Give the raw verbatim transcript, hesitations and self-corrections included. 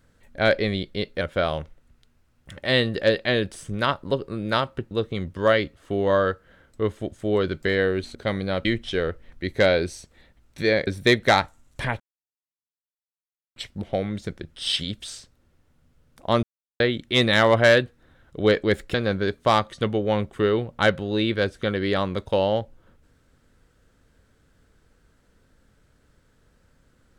uh, in the N F L, and and it's not look not looking bright for for, for the Bears coming up future, because they've got Patrick Mahomes and the Chiefs on Sunday in Arrowhead with with Ken and the Fox number one crew. I believe that's going to be on the call.